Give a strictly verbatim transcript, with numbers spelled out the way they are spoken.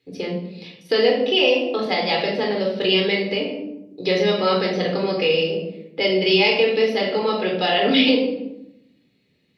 cien. Solo que, o sea, ya pensándolo fríamente, yo se me pongo a pensar como que tendría que empezar como a prepararme